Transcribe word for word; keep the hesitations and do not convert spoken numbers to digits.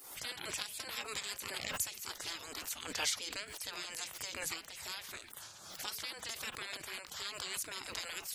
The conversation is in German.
Stadt und Tschechien haben bereits eine Absichtserklärung dazu unterschrieben. Sie wollen sich gegenseitig helfen. Russland liefert momentan kein Gas mehr über Nord